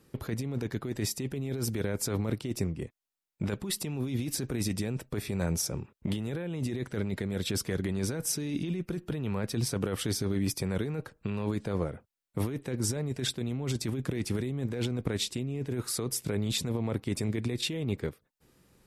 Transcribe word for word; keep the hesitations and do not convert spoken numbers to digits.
необходимо до какой-то степени разбираться в маркетинге. Допустим, вы вице-президент по финансам, генеральный директор некоммерческой организации или предприниматель, собравшийся вывести на рынок новый товар. Вы так заняты, что не можете выкроить время даже на прочтение трехсотстраничного маркетинга для чайников.